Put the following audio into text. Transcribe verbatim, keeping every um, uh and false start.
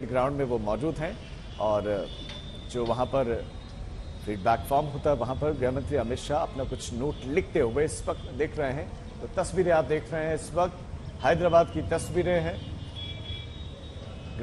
Ground में वो मौजूद हैं और जो वहां पर फीडबैक फॉर्म होता है वहां पर गृहमंत्री अमित शाह अपना कुछ नोट लिखते हुए इस वक्त देख रहे हैं। तो तस्वीरें आप देख रहे हैं इस वक्त हैदराबाद की तस्वीरें हैं।